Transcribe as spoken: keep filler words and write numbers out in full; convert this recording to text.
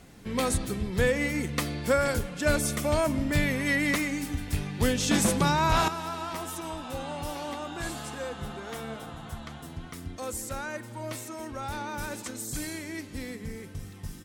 Must have made her just for me when she smiles so warm and tender, a sight for sore eyes to see.